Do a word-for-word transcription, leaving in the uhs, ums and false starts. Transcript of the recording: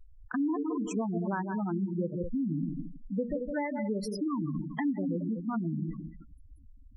I am not drawing a black line with a pin, but the thread is strong and better defined.